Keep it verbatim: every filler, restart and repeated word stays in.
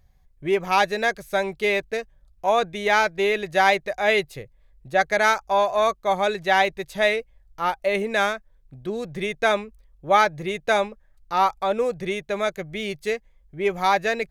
विभाजनक सङ्केत अ दिआ देल जाइत अछि जकरा अ अ कहल जाइत छै आ एहिना दू धृतम वा धृतम आ अनुधृतमक बीच विभाजन